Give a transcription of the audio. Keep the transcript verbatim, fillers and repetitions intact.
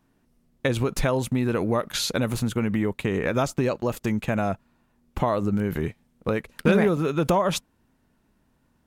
is what tells me that it works and everything's going to be okay. And that's the uplifting kind of part of the movie. Like, the, right. you know, the, the daughter...